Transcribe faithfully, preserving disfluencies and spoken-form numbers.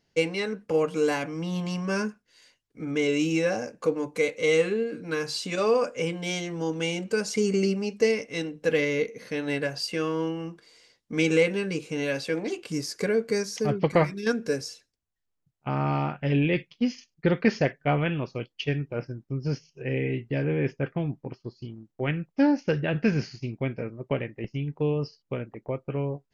Genial por la mínima medida, como que él nació en el momento así límite entre generación millennial y generación X, creo que es ¿A el que poco? viene antes. Ah, el X creo que se acaba en los ochentas, entonces eh, ya debe estar como por sus cincuentas, ya antes de sus cincuentas, ¿no? cuarenta y cinco, cuarenta y cuatro.